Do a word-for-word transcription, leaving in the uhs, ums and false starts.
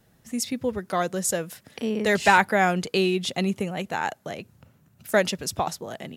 these people, regardless of age. Their background, age, anything like that. Like, friendship is possible at any